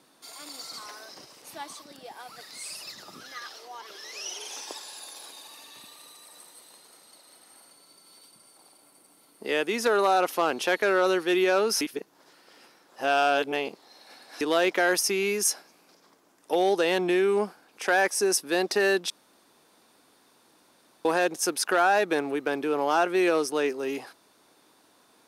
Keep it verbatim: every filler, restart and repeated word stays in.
any car, especially if it's not waterproof. Yeah, these are a lot of fun. Check out our other videos. Uh, if you like R Cs, old and new, Traxxas, vintage, go ahead and subscribe, and we've been doing a lot of videos lately.